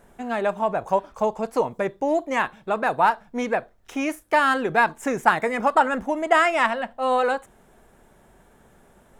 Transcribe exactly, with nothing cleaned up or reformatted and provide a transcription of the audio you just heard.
ยังไงแล้วพอแบบเขาเขาเขาสวมไปปุ๊บเนี่ยแล้วแบบว่ามีแบบคิสกันหรือแบบสื่อสารกันยังเพราะตอนนั้นมันพูดไม่ได้ไงเออแล้ว